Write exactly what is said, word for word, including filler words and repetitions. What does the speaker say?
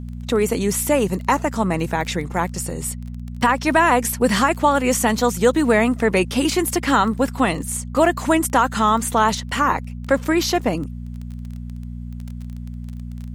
that use safe and ethical manufacturing practices. Pack your bags with high-quality essentials you'll be wearing for vacations to come with Quince. Go to quince dot com slash pack for free shipping